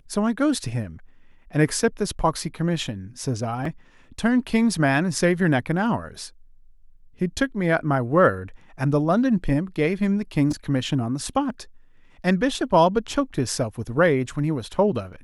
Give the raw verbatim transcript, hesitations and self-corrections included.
So I goes to him, and accept this poxy commission, says I. Turn king's man and save your neck and ours. He took me at my word, and the London pimp gave him the king's commission on the spot. And Bishop all but choked himself with rage when he was told of it.